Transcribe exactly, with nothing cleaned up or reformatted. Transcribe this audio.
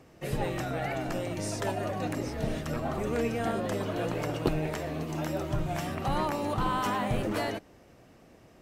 Oh, I